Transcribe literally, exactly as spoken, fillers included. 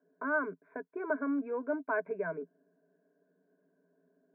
आम्, सत्यमहं योगं पाठयामि।